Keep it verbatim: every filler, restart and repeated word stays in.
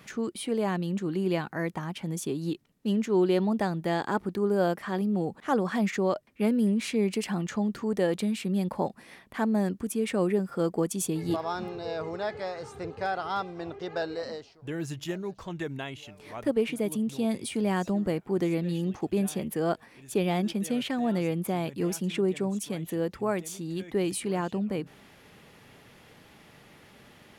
出叙利亚民主力量而达成的协议。民主联盟党的阿卜杜勒·卡里姆·哈鲁汉说，人民是这场冲突的真实面孔，他们不接受任何国际协议。特别是在今天，叙利亚东北部的人民普遍谴责，显然成千上万的人在游行示威中谴责土耳其对叙利亚东北